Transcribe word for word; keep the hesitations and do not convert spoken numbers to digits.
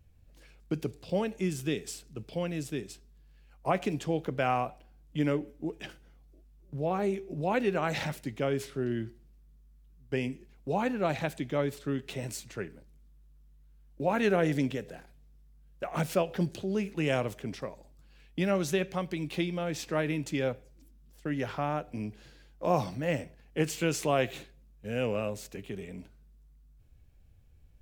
But the point is this, the point is this. I can talk about, you know, why, why did I have to go through being, why did I have to go through cancer treatment? Why did I even get that? I felt completely out of control. You know, I was there pumping chemo straight into your, through your heart, and oh man, it's just like, yeah, well, stick it in.